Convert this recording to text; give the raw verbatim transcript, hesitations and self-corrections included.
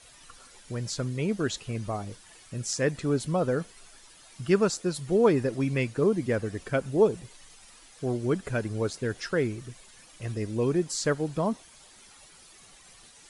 when some neighbors came by and said to his mother, "Give us this boy that we may go together to cut wood," for wood cutting was their trade, and they loaded several donkeys.